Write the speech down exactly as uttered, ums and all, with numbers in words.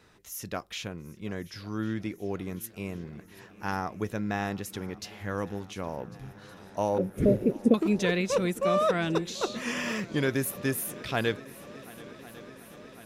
seduction, you know, drew the audience in, uh, with a man just doing a terrible job of talking dirty to his girlfriend. You know, this this kind of